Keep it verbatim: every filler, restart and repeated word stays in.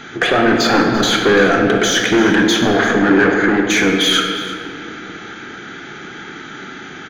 the planet's atmosphere and obscured its more familiar features.